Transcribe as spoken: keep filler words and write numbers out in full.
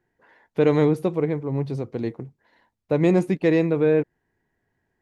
Pero me gustó, por ejemplo, mucho esa película. También estoy queriendo ver.